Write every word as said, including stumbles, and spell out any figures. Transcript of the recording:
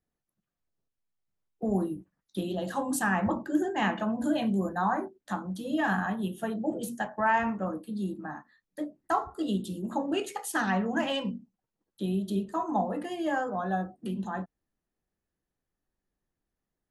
Ui, chị lại không xài bất cứ thứ nào trong thứ em vừa nói, thậm chí là cái gì Facebook, Instagram rồi cái gì mà TikTok cái gì chị cũng không biết cách xài luôn đó em. Chị chỉ có mỗi cái ờ, gọi là điện thoại.